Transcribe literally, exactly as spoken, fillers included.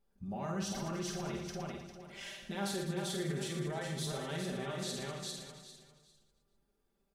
Mars twenty twenty. NASA Administrator Jim Bridenstine announced, announced